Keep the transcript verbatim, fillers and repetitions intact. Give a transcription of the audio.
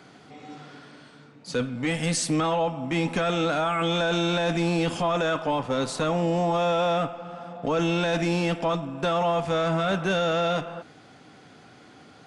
سبح اسم ربك الأعلى الذي خلق فسوى والذي قدر فهدى